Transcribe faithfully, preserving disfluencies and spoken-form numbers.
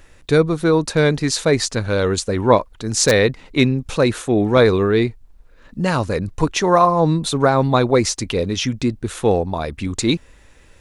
D'Urberville turned his face to her as they rocked and said, in playful raillery, "Now then, put your arms around my waist again as you did before, my beauty."